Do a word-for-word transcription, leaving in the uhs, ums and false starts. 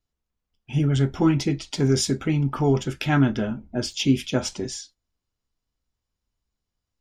He was appointed to the Supreme Court of Canada as Chief Justice.